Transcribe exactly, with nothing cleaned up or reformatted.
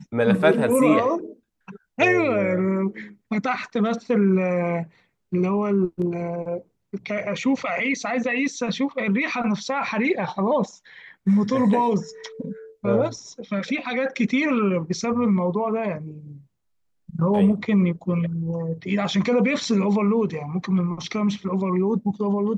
ملفات بيقولوا هتسيح. اه. ايوه. ايوه فتحت بس ال- اللي هو ال- ك- اشوف اقيس، عايز اقيس اشوف الريحه نفسها حريقه خلاص، الموتور باظ. اه. فبس ففي حاجات كتير بسبب الموضوع ده يعني. هو ايوه. ممكن يكون تقيل، عشان كده بيفصل الاوفرلود. يعني ممكن المشكله مش في الاوفرلود، ممكن الاوفرلود